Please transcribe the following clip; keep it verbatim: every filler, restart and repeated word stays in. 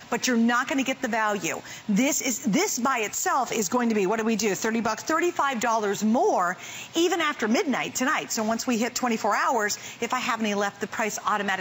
but you're not going to get the value. This is this by itself is going to be, what do we do, thirty bucks, thirty-five dollars more even after midnight tonight. So once we hit twenty-four hours, if I have any left, the price automatically